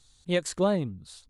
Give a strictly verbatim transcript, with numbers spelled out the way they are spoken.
he exclaims.